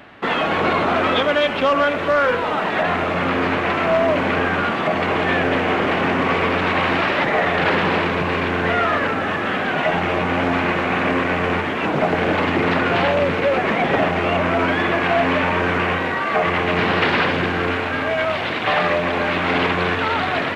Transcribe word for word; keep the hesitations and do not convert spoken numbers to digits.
Women and children first.